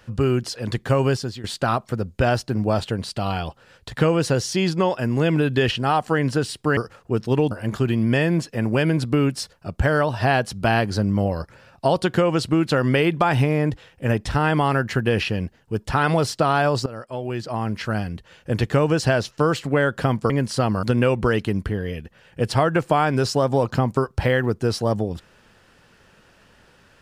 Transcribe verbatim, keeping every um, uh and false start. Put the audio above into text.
boots and Tecovas is your stop for the best in Western style. Tecovas has seasonal and limited edition offerings this spring with little, including men's and women's boots, apparel, hats, bags, and more. All Tecovas boots are made by hand in a time-honored tradition with timeless styles that are always on trend. And Tecovas has first wear comfort in summer, the no break-in period. It's hard to find this level of comfort paired with this level of